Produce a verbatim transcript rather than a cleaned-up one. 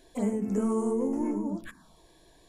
adore.